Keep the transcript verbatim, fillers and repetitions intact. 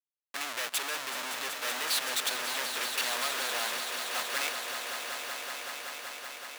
bachelor degree ਦੇ ਪਹਿਲੇ semester ਦੀਆਂ ਪ੍ਰੀਖਿਆਵਾਂ ਦੌਰਾਨ ਆਪਣੇ